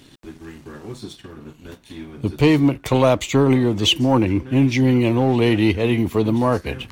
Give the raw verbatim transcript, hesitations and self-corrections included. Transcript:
the Greenbrier. What's this tournament meant to you? The pavement collapsed earlier this morning, injuring an old lady heading for the market.